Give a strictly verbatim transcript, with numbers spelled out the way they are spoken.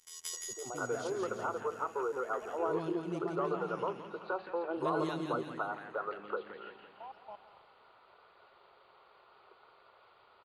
Attainment of adequate operator altitude resulted in a most successful and relevant flight path demonstration.